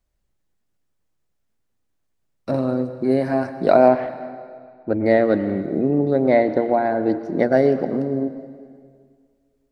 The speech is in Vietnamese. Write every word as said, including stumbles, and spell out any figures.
Ờ, ghê ha, giỏi ha. Mình nghe mình cũng có nghe cho qua thì nghe thấy cũng